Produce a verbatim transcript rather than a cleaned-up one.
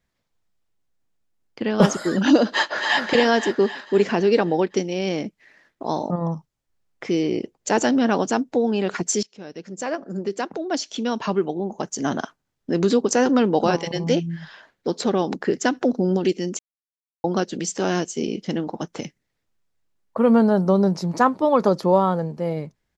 그래가지고, 그래가지고, 우리 가족이랑 먹을 때는, 어, 어, 그, 짜장면하고 짬뽕이를 같이 시켜야 돼. 근데 짜장, 근데 짬뽕만 시키면 밥을 먹은 것 같진 않아. 근데 무조건 짜장면을 먹어야 어, 되는데, 너처럼 그 짬뽕 국물이든지 뭔가 좀 있어야지 되는 것 같아. 그러면은 너는 지금 짬뽕을 더 좋아하는데,